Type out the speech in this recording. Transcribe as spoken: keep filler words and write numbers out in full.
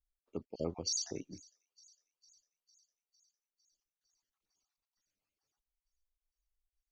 The boy was sleeping.